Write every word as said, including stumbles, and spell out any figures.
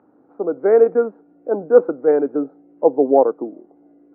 some advantages and disadvantages of the water-cooled.